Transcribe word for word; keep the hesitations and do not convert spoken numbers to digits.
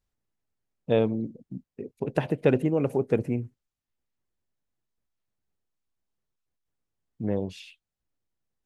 أم، فوق تحت ال ثلاثين ولا فوق ال ثلاثين؟ ماشي.